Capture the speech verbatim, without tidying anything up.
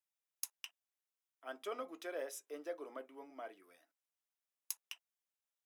Antonio Guterres en jagoro maduong' mar U N.